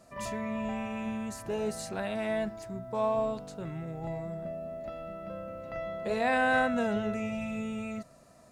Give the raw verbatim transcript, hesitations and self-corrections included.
Trees, they slant through Baltimore, and the leaves